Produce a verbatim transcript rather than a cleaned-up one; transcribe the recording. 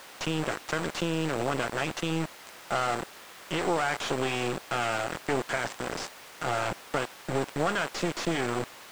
one point seventeen or one point nineteen, um, it will actually uh, go past this. Uh, but with one point twenty-two,